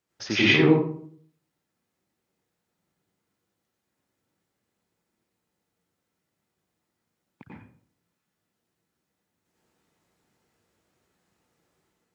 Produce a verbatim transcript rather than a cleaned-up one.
Assistiu?